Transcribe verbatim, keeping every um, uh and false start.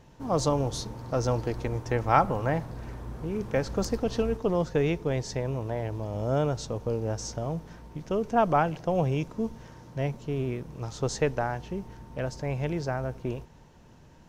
Nós vamos fazer um pequeno intervalo, né? E peço que você continue conosco aqui, conhecendo, né, a irmã Ana, sua congregação e todo o trabalho tão rico, né, que na sociedade elas têm realizado aqui.